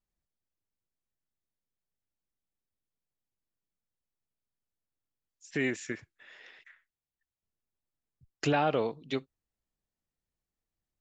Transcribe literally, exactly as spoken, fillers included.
Sí, sí. Claro, yo